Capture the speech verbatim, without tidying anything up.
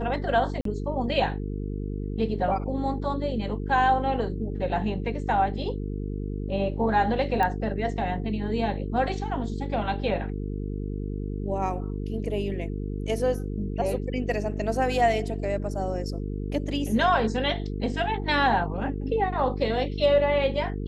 aventurados en luz como un día. Le quitaron un montón de dinero cada uno de, los, de la gente que estaba allí, eh, cobrándole que las pérdidas que habían tenido diarias. Mejor dicho, la muchacha quedó en la quiebra. Wow, qué increíble. Eso es súper interesante. No sabía de hecho que había pasado eso. Qué triste. No, eso no es, eso no es nada. Bueno, quedó en quiebra ella